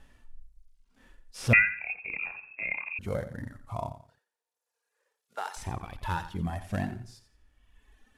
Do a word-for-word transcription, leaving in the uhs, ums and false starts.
So, Joybringer called. Thus have I taught you, my friends,